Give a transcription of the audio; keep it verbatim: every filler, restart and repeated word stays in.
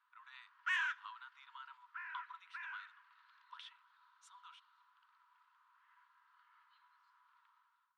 ഭവന തീരുമാനം അപ്രതീക്ഷിതമായിരുന്നു, പക്ഷേ സന്തോഷം.